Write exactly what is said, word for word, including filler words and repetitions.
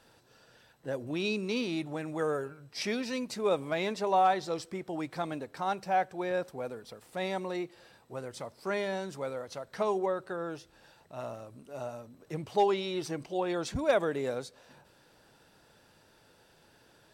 that we need when we're choosing to evangelize those people we come into contact with, whether it's our family, whether it's our friends, whether it's our co-workers, uh, uh, employees, employers, whoever it is.